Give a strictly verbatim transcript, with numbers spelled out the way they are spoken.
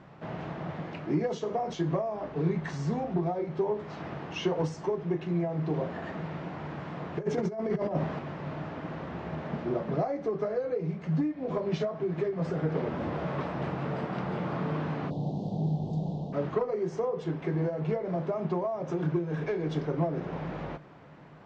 והיא השבת שבה ריכזו ברייתות שעוסקות בקניין תורה. בעצם זה המגמה. לברייתות האלה הקדימו חמישה פרקי מסכת אבות. על כל היסוד של כדי להגיע למתן תורה צריך דרך ארץ שקדמה לתורה.